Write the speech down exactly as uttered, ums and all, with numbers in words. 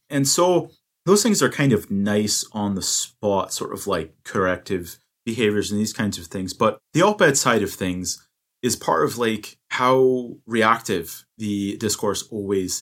And so those things are kind of nice on the spot, sort of like corrective behaviors and these kinds of things. But the op-ed side of things is part of like how reactive the discourse always